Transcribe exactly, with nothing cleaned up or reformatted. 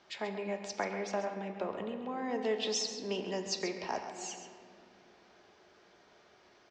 trying to get spiders out of my boat anymore. They're just maintenance-free pets.